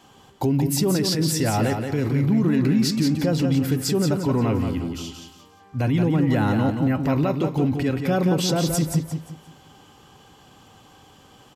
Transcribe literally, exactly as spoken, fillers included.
Condizione essenziale per ridurre il rischio in caso di infezione da coronavirus. Danilo Magliano ne ha parlato con Piercarlo Sarzi.